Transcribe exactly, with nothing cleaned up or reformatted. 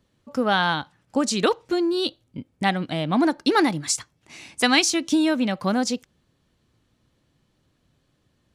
僕はごじろっぷんになる、えー、間もなく今なりました。さあ毎週金曜日のこの時間